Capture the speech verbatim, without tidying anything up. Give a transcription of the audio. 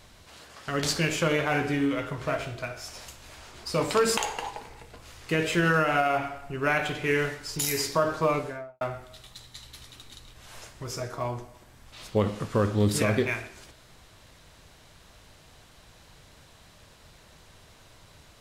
And we're just going to show you how to do a compression test. So first, get your uh, your ratchet here. So you need a spark plug. Uh, what's that called? Spark, spark plug socket. Yeah, yeah.